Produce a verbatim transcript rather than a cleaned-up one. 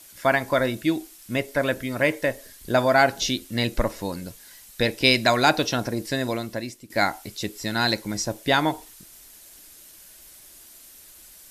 fare ancora di più, metterle più in rete, lavorarci nel profondo, perché da un lato c'è una tradizione volontaristica eccezionale, come sappiamo,